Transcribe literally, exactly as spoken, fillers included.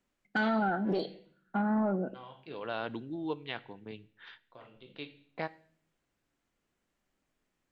À vậy. À, nó kiểu là đúng gu âm nhạc của mình. Còn những cái ca